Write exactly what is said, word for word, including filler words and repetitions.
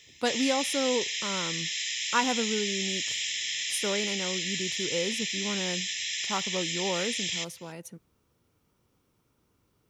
But we also, um, I have a really unique story, and I know you do too, Iz. If you want to talk about yours and tell us why it's important.